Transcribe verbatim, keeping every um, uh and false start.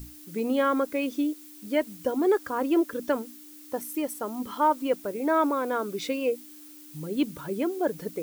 विनियामकैः यत् दमनकार्यं कृतं तस्य सम्भाव्यपरिणामानां विषये मयि भयं वर्धते।